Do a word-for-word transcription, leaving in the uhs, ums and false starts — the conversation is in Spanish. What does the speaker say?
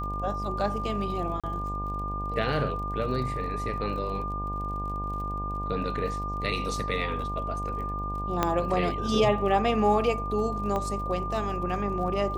son casi que mis hermanas. Claro, claro, una diferencia cuando, cuando creces. Y ahí no se pelean los papás también. Claro, entre bueno, ellos, y ¿no? alguna memoria, tú, no sé, cuéntame, alguna memoria de tu